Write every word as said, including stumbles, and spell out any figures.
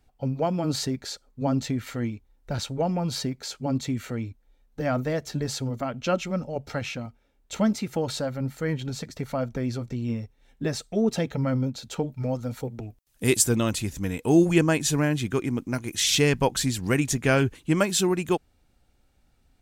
on one one six, one two three. That's one one six, one two three. They are there to listen without judgment or pressure, twenty-four seven, three hundred sixty-five days of the year. Let's all take a moment to talk more than football. It's the ninetieth minute. All your mates around, you got your McNuggets share boxes ready to go. Your mates already got